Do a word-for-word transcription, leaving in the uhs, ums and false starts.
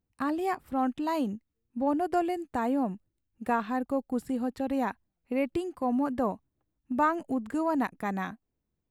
ᱟᱞᱮᱭᱟᱜ ᱯᱷᱨᱚᱱᱴᱞᱟᱭᱤᱱ ᱵᱚᱱᱚᱫᱚᱞᱮᱱ ᱛᱟᱭᱚᱢ ᱜᱟᱦᱟᱨ ᱠᱚ ᱠᱩᱥᱤ ᱦᱚᱪᱚ ᱨᱮᱭᱟᱜ ᱨᱮᱴᱤᱝ ᱠᱚᱢᱚᱜ ᱫᱚ ᱵᱟᱝ ᱩᱫᱽᱜᱟᱹᱣᱟᱱᱟᱜ ᱠᱟᱱᱟ ᱾